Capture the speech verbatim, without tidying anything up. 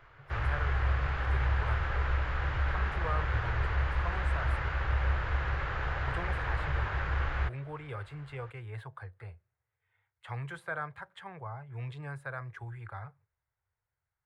몽골이 여진 지역에 예속할 때 정주 사람 탁청과 용진현 사람 조휘가